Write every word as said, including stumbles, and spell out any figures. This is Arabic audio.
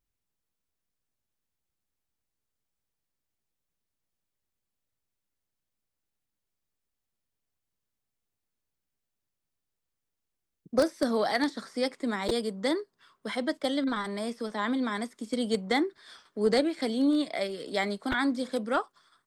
بص، هو انا شخصيه اجتماعيه جدا، واحب اتكلم مع الناس واتعامل مع ناس كتير جدا. وده بيخليني آه، يعني يكون عندي خبره